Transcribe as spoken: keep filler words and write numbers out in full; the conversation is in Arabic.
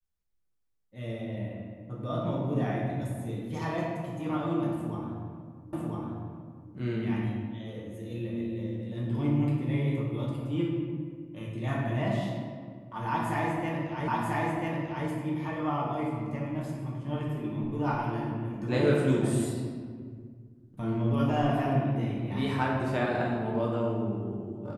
آه، تطبيقات موجودة عادي، بس في حاجات كتيرة قوي مدفوعة مدفوعة. امم. يعني آه، زي ال ال الاندرويد ممكن تلاقي تطبيقات كتير آه، تلاقيها ببلاش. على عكس عايز تعمل عايز عكس عايز تعمل عايز تجيب حاجة بقى على الايفون بتعمل نفس الفانكشناليتي اللي موجودة على تلاقيها الاندرويد، غالية. بفلوس. فالموضوع ده فعلا بيضايق في يعني. حد فعلا قال الموضوع ده